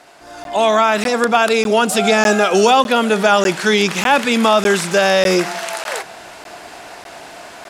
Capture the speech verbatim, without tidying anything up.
All right, hey everybody, once again, welcome to Valley Creek. Happy Mother's Day.